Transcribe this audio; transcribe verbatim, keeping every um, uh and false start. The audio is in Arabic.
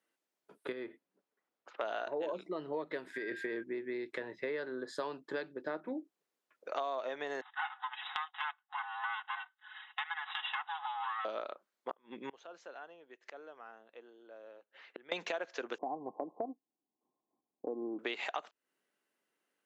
اوكي. ف هو اصلا هو كان في في بي بي كانت هي الساوند تراك بتاعته. اه اميننس مسلسل انمي بيتكلم عن المين كاركتر بتاع المسلسل بيح...